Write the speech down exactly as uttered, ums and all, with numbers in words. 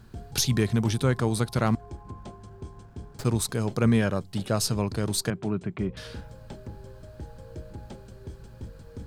příběh, nebo že to je kauza, která ruského premiéra, týká se velké ruské politiky.